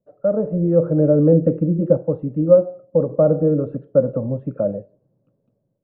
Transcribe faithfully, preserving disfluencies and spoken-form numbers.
Ha recibido generalmente críticas positivas por parte de los expertos musicales.